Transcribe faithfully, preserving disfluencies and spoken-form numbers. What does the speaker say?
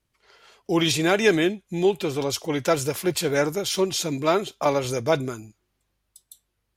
Originàriament, moltes de les qualitats de Fletxa Verda són semblants a les de Batman.